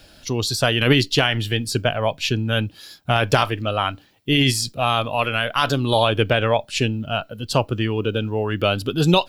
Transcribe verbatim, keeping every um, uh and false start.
draws to say, you know, is James Vince a better option than uh, David Milan? Is, um, I don't know, Adam Lai the better option uh, at the top of the order than Rory Burns? But there's not